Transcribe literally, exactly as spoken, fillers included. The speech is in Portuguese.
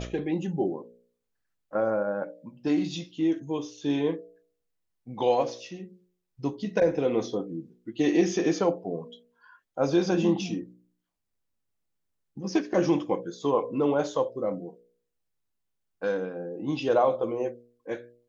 que é bem de boa. Uh, desde que você goste do que está entrando na sua vida. Porque esse, esse é o ponto. Às vezes a gente... Você ficar junto com uma pessoa não é só por amor. É, em geral, também é, é